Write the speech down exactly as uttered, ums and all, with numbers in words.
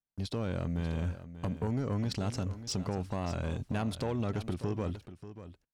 historie om, øh, om unge, unge Zlatan, som går fra øh, nærmest dårligt nok at spille fodbold,